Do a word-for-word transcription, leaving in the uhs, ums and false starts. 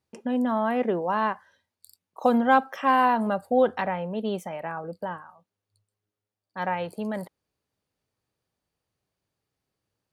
น้อยๆหรือว่าคนรอบข้างมาพูดอะไรไม่ดีใส่เราหรือเปล่าอะไรที่มัน